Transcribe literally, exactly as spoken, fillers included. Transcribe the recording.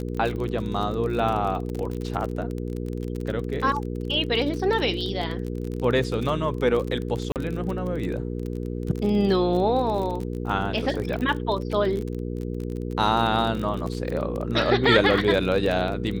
algo llamado la horchata, creo que es. Ah, ok, pero eso es una bebida. Por eso, no, no, pero el pozole no es una bebida. No. Ah, eso se ya. llama pozol. Ah, no, no sé, no, olvídalo, olvídalo, ya, dime.